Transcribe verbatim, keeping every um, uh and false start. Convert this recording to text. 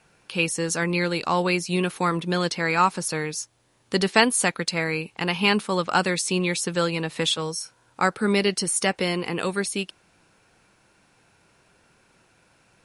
cases are nearly always uniformed military officers, the defense secretary and a handful of other senior civilian officials are permitted to step in and oversee